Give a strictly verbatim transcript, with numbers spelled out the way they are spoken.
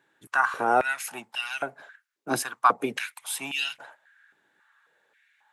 tajada, fritar, hacer papitas cocidas.